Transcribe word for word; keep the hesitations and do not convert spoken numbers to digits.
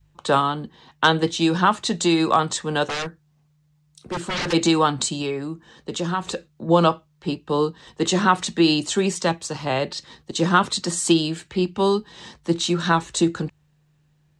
done and that you have to do unto another before they do unto you, that you have to one up people, that you have to be three steps ahead, that you have to deceive people, that you have to control